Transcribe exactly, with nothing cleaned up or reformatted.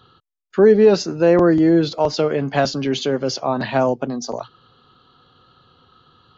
Previous they were used also in passenger service on Hel Peninsula.